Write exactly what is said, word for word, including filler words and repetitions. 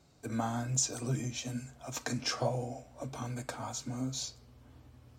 The mind's illusion of control upon the cosmos